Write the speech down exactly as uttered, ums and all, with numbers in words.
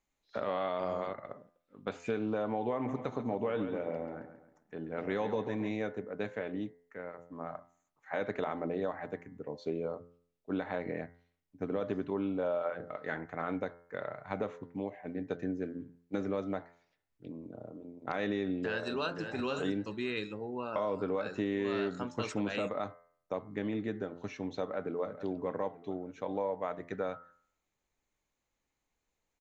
اه. آه، بس الموضوع المفروض تاخد موضوع ال- ال- الرياضة دي إن هي تبقى دافع ليك آه، في م- في حياتك العملية وحياتك الدراسية، كل حاجة يعني. أنت دلوقتي بتقول آه، يعني كان عندك آه، هدف وطموح إن أنت تنزل تنزل وزنك من آه، من عالي ده دلوقتي في ل الوزن تسعين. الطبيعي اللي هو اه دلوقتي اللي هو بتخش خمسة وسبعين. مسابقة. طب جميل جدا، بتخش مسابقة دلوقتي وجربت وإن شاء الله بعد كده